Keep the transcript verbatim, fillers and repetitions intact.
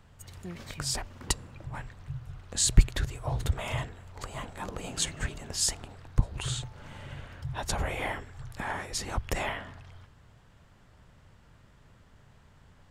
Except when speak to the old man. Liang and Liang's retreat in the singing bowls. That's over here. Uh, is he up there?